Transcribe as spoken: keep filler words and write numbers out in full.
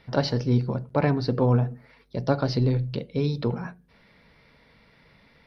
et asjad liiguvad paremuse poole ja tagasilööke ei tule.